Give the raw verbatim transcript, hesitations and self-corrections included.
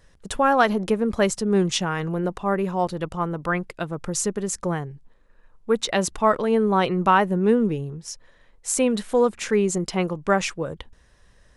The twilight had given place to moonshine when the party halted upon the brink of a precipitous glen, which, as partly enlightened by the moonbeams, seemed full of trees and tangled brushwood.